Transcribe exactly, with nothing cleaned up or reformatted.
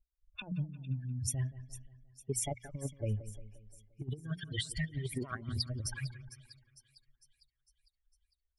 Pardon me, mademoiselle, he said coldly. You do not understand these lines as well as I do.